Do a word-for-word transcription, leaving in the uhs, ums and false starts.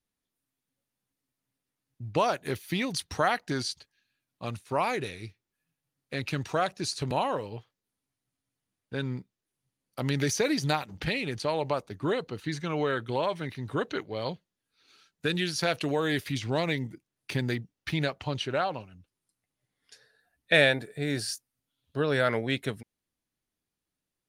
But if Fields practiced on Friday and can practice tomorrow, then, I mean, they said he's not in pain. It's all about the grip. If he's going to wear a glove and can grip it well, then you just have to worry if he's running, can they peanut punch it out on him? And he's really on a week of